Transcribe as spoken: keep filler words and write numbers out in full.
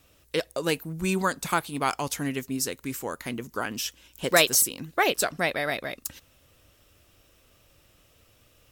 it, like, we weren't talking about alternative music before kind of grunge hits right. the scene. Right, so. right, right, right, right.